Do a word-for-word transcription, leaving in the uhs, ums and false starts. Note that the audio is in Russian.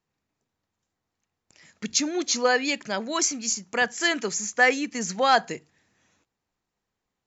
почему человек на восемьдесят процентов состоит из ваты